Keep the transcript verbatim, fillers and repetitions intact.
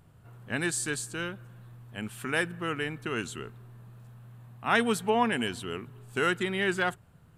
and his sister and fled Berlin to Israel. I was born in Israel thirteen years after